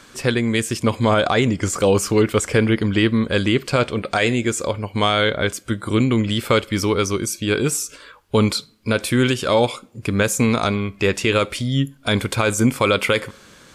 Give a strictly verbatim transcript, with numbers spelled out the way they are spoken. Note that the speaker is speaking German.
Telling-mäßig nochmal einiges rausholt, was Kendrick im Leben erlebt hat und einiges auch nochmal als Begründung liefert, wieso er so ist, wie er ist. Und natürlich auch gemessen an der Therapie ein total sinnvoller Track.